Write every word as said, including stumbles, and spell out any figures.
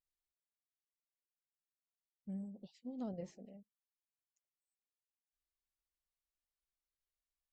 うん、あ、そうなんですね。